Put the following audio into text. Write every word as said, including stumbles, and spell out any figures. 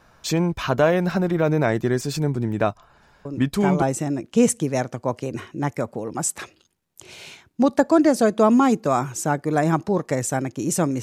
진 바다엔 하늘이라는 아이디를 쓰시는 분입니다. Tällaisen keskivertokokin näkökulmasta. Mutta kondensoitua maitoa saa kyllä ihan purkeissa ainakin isommissa